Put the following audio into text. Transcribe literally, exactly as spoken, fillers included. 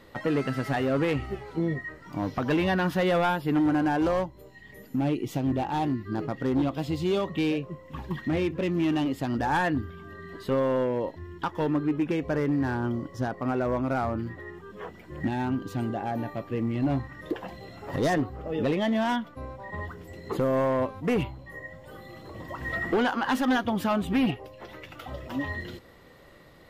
Pili ka sa sayaw, be. Mm. Oh, pagalingan ng sayaw, ha. Sinong mananalo? May isang daan na papremyo. Kasi si Yoki, may premyo ng isang daan. So, ako magbibigay pa rin ng, sa pangalawang round ng isang daan na papremyo, no? Ayan. Galingan nyo, ha. So, be. Wala, asa man na tong sounds, be?